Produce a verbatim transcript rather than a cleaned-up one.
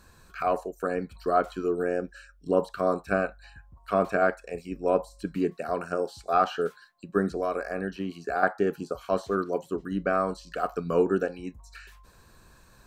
powerful frame, can drive to the rim, loves content, contact, and he loves to be a downhill slasher. He brings a lot of energy. He's active. He's a hustler, loves the rebounds. He's got the motor that needs